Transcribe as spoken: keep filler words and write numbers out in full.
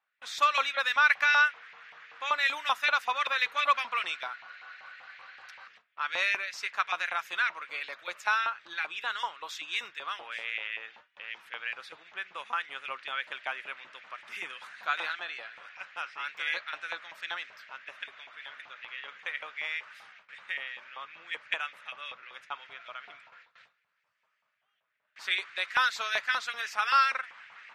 Solo libre de marca. Pone el uno a cero a favor del cuadro Pamplónica. A ver si es capaz de reaccionar, porque le cuesta la vida, no, lo siguiente, vamos. Pues en febrero se cumplen dos años de la última vez que el Cádiz remontó un partido. Cádiz-Almería, antes, que, antes del confinamiento. Antes del confinamiento, así que yo creo que eh, no es muy esperanzador lo que estamos viendo ahora mismo. Sí, descanso, descanso en el Sadar.